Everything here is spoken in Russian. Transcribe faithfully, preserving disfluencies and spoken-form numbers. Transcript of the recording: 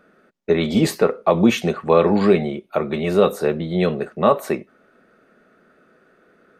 Регистр обычных вооружений Организации Объединенных Наций